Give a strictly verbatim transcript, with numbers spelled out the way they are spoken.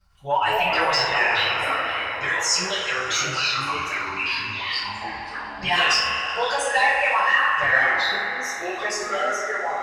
Well, I think there was a bad there it seemed like there were two microphones. Yeah. Well, because the guy came on after.